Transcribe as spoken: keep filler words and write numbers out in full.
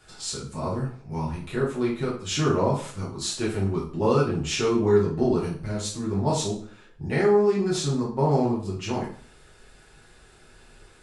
said Father, while he carefully cut the shirt off that was stiffened with blood and showed where the bullet had passed through the muscle, narrowly missing the bone of the joint.